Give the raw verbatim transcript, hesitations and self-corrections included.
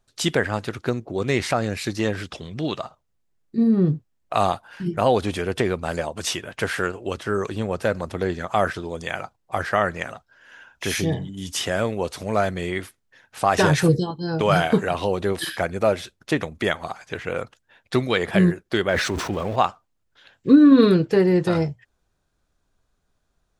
基本上就是跟国内上映时间是同步的。嗯，啊，然后我就觉得这个蛮了不起的，这是我这是因为我在蒙特利尔已经二十多年了，二十二年了，这是以是以前我从来没发现，感受到的。对，然后我就感觉到是这种变化，就是中国也开嗯始对外输出文化。嗯，对对啊。对。